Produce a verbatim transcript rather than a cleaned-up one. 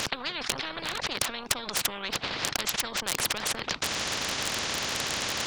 I'm really, I'm happy at telling told the story. I still can express it.